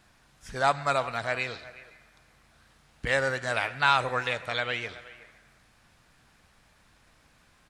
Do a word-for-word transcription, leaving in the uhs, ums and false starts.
சிதம்பரம் நகரில் பேரறிஞர் அண்ணா அவர்களுடைய தலைமையில்